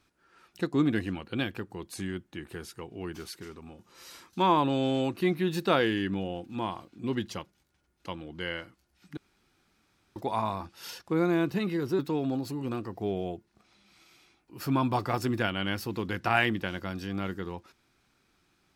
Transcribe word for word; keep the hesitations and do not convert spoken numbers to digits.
結構海の日までね結構梅雨っていうケースが多いですけれども、まああの緊急事態もまあ伸びちゃったので、こうあこれがね天気がずっとものすごくなんかこう不満爆発みたいなね外出たいみたいな感じになるけど、